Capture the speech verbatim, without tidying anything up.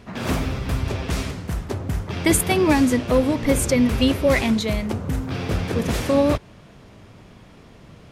This thing runs an oval piston V four engine with a full